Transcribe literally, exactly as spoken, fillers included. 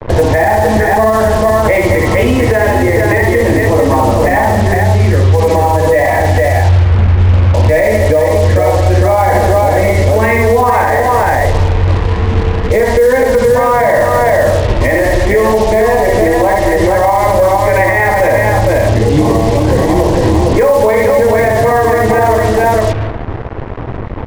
The passenger car, take the keys out of the ignition and put them on the passenger seat or put them on the dash. Okay? Don't trust the driver. Let me explain why. If there is a fire and it's fuel fed, if you electric car, what's going to happen? You'll wait until that car runs out.